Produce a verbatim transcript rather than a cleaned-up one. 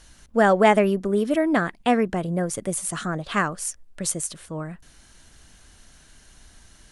Well, whether you believe it or not, everybody knows that this is a haunted house, persisted Flora.